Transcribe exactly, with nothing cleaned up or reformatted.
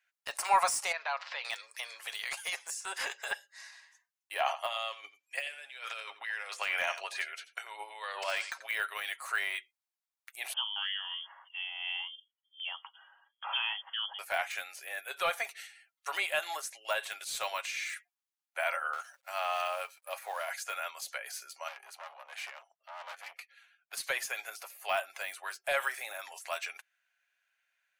It's more of a standout thing in, in video games. Yeah, um, and then you have the weirdos like an Amplitude, who, who are like, we are going to create the factions, and though I think, for me, Endless Legend is so much better uh, a four X than Endless Space is my is my one issue. Um, I think the Space thing tends to flatten things, whereas everything in Endless Legend